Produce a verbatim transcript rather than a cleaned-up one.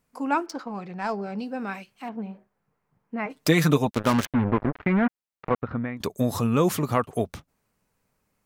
coulanter geworden. Nou, uh, niet bij mij. Echt niet. Nee. Tegen de Rotterdammers die in beroep gingen, trad de gemeente ongelooflijk hard op.